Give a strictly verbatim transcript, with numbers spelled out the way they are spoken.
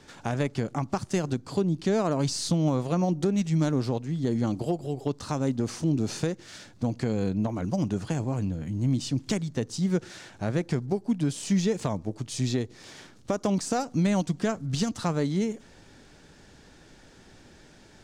avec un parterre de chroniqueurs. Alors ils se sont vraiment donné du mal aujourd'hui, il y a eu un gros gros gros travail de fond, de fait, donc euh, normalement on devrait avoir une, une émission qualitative avec beaucoup de sujets, enfin beaucoup de sujets, pas tant que ça, mais en tout cas bien travaillé.